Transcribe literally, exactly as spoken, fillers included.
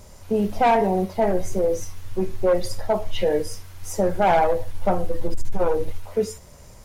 The Italian terraces with their sculptures survive from the destroyed Christian